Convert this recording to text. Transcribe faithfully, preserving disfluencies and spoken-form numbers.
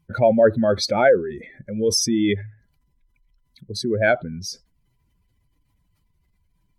call Marky Mark's Diary, and we'll see. We'll see what happens.